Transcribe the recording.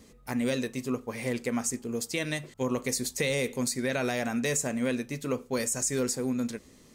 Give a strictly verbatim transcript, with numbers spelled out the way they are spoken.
a nivel de títulos pues es el que más títulos tiene, por lo que si usted considera la grandeza a nivel de títulos pues ha sido el segundo entre